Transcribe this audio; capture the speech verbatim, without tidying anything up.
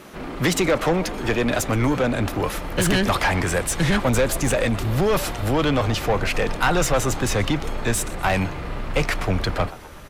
Wichtiger Punkt, wir reden erstmal nur über einen Entwurf. Es mhm. gibt noch kein Gesetz. Mhm. Und selbst dieser Entwurf wurde noch nicht vorgestellt. Alles, was es bisher gibt, ist ein Eckpunktepapier.